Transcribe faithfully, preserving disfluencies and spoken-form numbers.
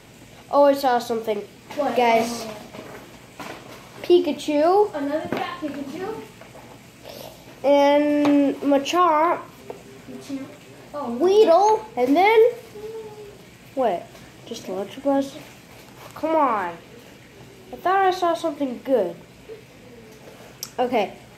Oh, I saw something. What? Guys. Pikachu. Another cat Pikachu. And Machamp. Machamp. Oh, Weedle. And then what? Just Electabuzz? Come on. I thought I saw something good. Okay.